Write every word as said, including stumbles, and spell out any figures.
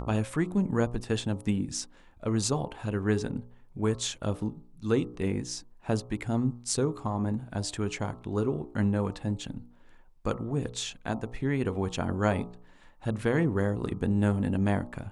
By a frequent repetition of these, a result had arisen, which, of late days, has become so common as to attract little or no attention, but which, at the period of which I write, had very rarely been known in America.